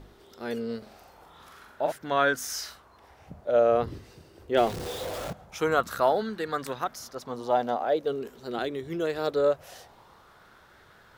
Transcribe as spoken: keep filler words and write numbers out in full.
Ein oftmals äh, ja, schöner Traum, den man so hat, dass man so seine, eigenen, seine eigene Hühnerherde